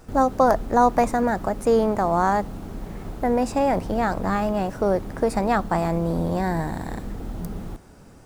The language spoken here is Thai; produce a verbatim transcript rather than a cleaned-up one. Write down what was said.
เราเปิดเราไปสมัครก็จริงแต่ว่ามันไม่ใช่อย่างที่อยากได้ไงคือคือฉันอยากไปอันนี้อ่ะ